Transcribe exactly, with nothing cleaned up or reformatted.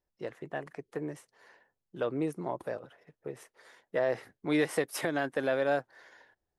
y al final que tenés lo mismo o peor. Eh, Pues ya es muy decepcionante, la verdad.